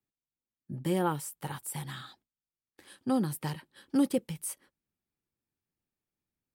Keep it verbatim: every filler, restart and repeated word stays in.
Byla ztracená. No nazdar, no těpic.